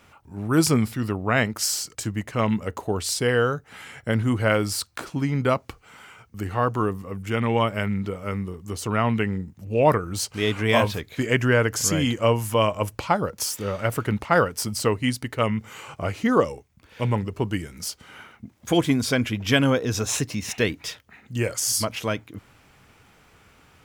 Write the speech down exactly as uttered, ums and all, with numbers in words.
risen through the ranks to become a corsair and who has cleaned up the harbor of, of Genoa and uh, and the, the surrounding waters, the Adriatic, the Adriatic Sea right. of uh, of pirates, the African pirates, and so he's become a hero among the plebeians. fourteenth century Genoa is a city-state. Yes, much like